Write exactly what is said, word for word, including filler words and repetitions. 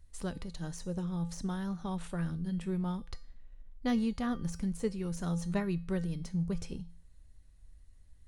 looked at us with a half-smile, half-frown, and remarked, "Now you doubtless consider yourselves very brilliant and witty."